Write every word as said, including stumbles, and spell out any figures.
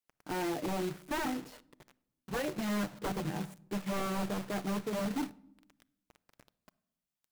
Uh, in front, right now, it's a mess because I've got my phone